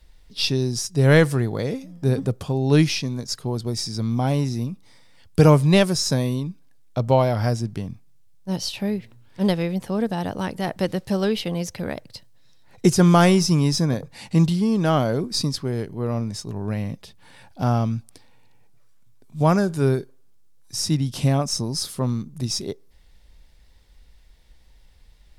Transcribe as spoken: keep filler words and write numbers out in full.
They're everywhere. Mm-hmm. The the pollution that's caused by this is amazing. But I've never seen a biohazard bin. That's true. I never even thought about it like that. But the pollution is correct. It's amazing, isn't it? And do you know, since we're we're on this little rant, um, one of the city councils from this